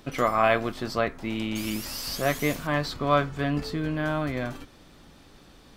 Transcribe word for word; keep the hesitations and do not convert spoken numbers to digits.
Central High, which is like the second high school I've been to now, yeah.